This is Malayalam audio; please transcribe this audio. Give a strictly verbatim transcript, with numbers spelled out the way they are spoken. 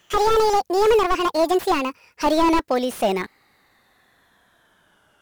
ഹരിയാനയിലെ നിയമനിർവഹണ ഏജൻസിയാണ് ഹരിയാന പോലീസ് സേന.